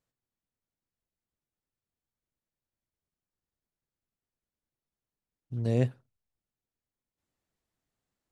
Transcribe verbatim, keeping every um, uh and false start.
Nee.